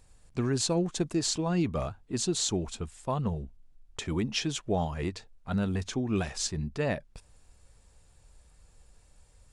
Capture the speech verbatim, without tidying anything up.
The result of this labour is a sort of funnel, two inches wide and a little less in depth.